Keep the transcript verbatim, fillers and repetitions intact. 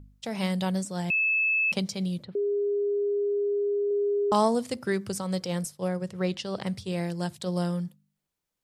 her hand on his leg, continued to. All of the group was on the dance floor with Rachel and Pierre left alone.